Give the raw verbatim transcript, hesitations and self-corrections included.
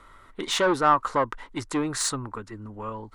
It shows our club is doing some good in the world.